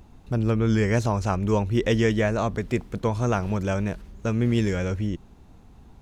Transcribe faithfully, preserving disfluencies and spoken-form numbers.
มันเราเหลือแค่สองสามดวงพี่ไอเยอะแยะแล้วเอาไปติดประตูข้างหลังหมดแล้วเนี่ยเราไม่มีเหลือแล้วพี่